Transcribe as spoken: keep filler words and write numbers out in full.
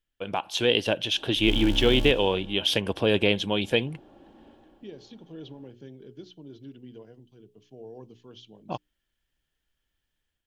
going back to it? Is that just because you, you enjoyed it, or your single player games are more your thing? Yeah, single player is more my thing. This one is new to me, though. I haven't played it before, or the first one. Oh.